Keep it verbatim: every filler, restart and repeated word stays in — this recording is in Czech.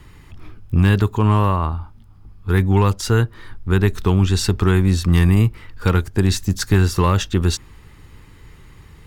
Nedokonalá regulace vede k tomu, že se projeví změny charakteristické zvláště ve